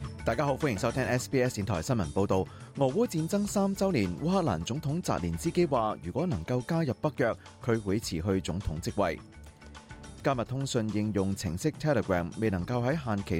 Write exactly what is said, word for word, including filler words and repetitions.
大家好，歡迎收聽 S B S 電台新聞報道。俄烏戰爭三週年，烏克蘭總統澤連斯基話，如果能夠加入北約，佢會辭去總統職位。加密通訊應用程式 Telegram 未能夠喺限期